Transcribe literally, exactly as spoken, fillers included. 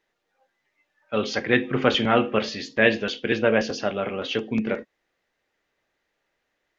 El secret professional persisteix després d'haver cessat la relació contractual.